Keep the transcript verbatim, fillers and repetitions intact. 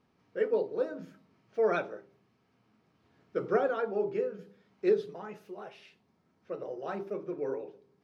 They will live forever. The bread I will give is my flesh for the life of the world.